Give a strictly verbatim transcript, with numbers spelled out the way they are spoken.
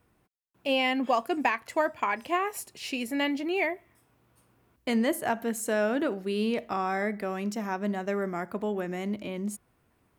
And welcome back to our podcast, She's an Engineer. In this episode, we are going to have another Remarkable Women in